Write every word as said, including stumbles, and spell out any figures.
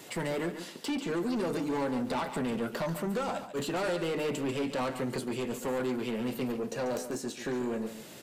Doctrinator. Teacher, we know that you are an indoctrinator come from God. Which in our day and age, we hate doctrine because we hate authority. We hate anything that would tell us this is true and